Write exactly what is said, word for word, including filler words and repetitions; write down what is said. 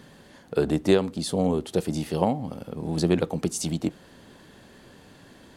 euh, des termes qui sont tout à fait différents. Vous avez de la compétitivité.